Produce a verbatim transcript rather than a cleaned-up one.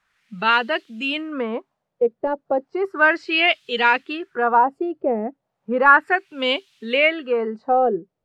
बादक दिनमे एकटा पच्चीस वर्षीय इराकी प्रवासीकेँ हिरासतमे लेल गेल छल।